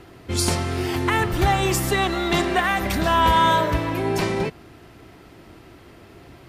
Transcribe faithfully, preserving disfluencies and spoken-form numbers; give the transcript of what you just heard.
and place him in that cloud.